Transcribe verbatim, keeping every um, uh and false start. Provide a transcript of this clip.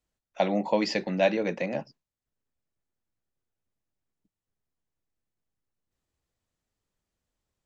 ¿Algún hobby secundario que tengas?